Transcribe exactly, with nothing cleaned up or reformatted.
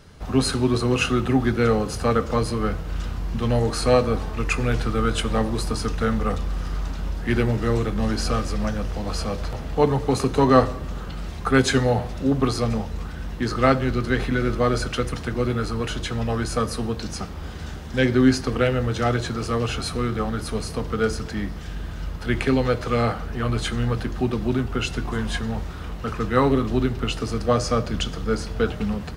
Rusi budu završili drugi deo od Stare Pazove do Novog Sada, računajte da već od avgusta, septembra idemo Beograd, Novi Sad za manje od pola sata. Odmah posle toga krećemo ubrzanu izgradnju i do dve hiljade dvadeset četvrte. godine završit ćemo Novi Sad, Subotica. Negde u isto vreme Mađari će da završe svoju deonicu od sto pedeset tri kilometra i onda ćemo imati put do Budimpešte kojim ćemo, dakle, Beograd, Budimpešta za dva sata i četrdeset pet minuta.